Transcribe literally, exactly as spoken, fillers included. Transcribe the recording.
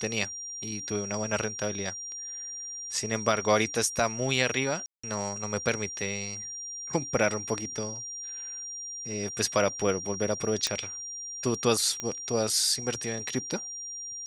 tenía y tuve una buena rentabilidad. Sin embargo, ahorita está muy arriba, no, no me permite comprar un poquito, eh, pues para poder volver a aprovecharlo. ¿Tú, tú has, tú has invertido en cripto?